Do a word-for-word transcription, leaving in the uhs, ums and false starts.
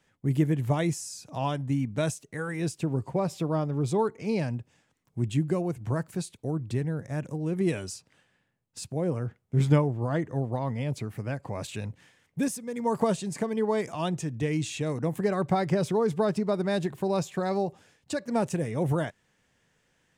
We give advice on the best areas to request around the resort, and would you go with breakfast or dinner at Olivia's? Spoiler, there's no right or wrong answer for that question. This and many more questions coming your way on today's show. Don't forget, our podcasts are always brought to you by the Magic for Less Travel. Check them out today over at